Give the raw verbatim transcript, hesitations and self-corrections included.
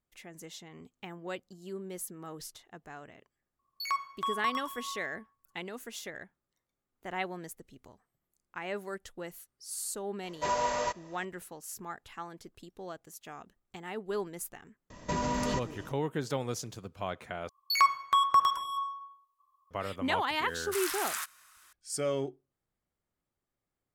transition and what you miss most about it. Because I know for sure, I know for sure that I will miss the people. I have worked with so many wonderful, smart, talented people at this job, and I will miss them. Look, your coworkers don't listen to the podcast. Butter them no, up I here. actually will. So,